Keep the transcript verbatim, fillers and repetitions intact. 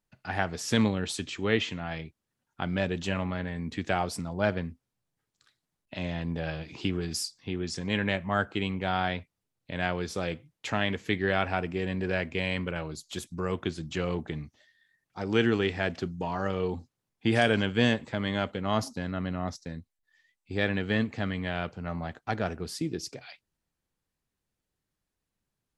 I have a similar situation. I, I met a gentleman in two thousand eleven, and uh, he was, he was an internet marketing guy. And I was like trying to figure out how to get into that game, but I was just broke as a joke. And I literally had to borrow, he had an event coming up in Austin. I'm in Austin. He had an event coming up, and I'm like, I got to go see this guy.